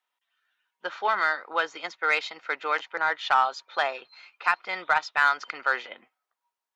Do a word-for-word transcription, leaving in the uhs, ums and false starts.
The former was the inspiration for George Bernard Shaw's play Captain Brassbound's Conversion.